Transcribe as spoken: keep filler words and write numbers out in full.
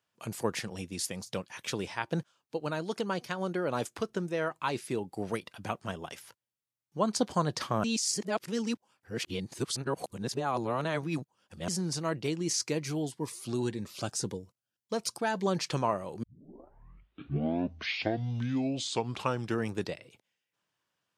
Unfortunately, these things don't actually happen, but when I look at my calendar and I've put them there, I feel great about my life. Once upon a time, seasons in our daily schedules were fluid and flexible. Let's grab lunch tomorrow. Some meals sometime during the day.